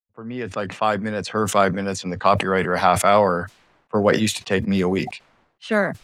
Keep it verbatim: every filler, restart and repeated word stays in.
For me, it's like five minutes, her five minutes, and the copywriter a half hour for what used to take me a week. Sure.